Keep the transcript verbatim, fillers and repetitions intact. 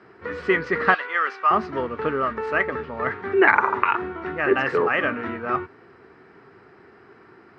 It seems kind of irresponsible to put it on the second floor. Nah. You got a nice cool. light under you, though.